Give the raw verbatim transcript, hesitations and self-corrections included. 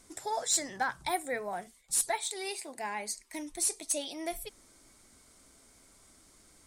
important that everyone, especially little guys, can participate in the field.